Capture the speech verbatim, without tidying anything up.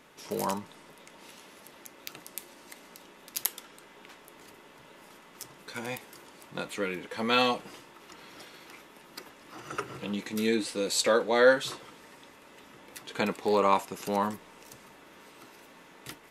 form. Okay, that's ready to come out. And you can use the start wires to kind of pull it off the form.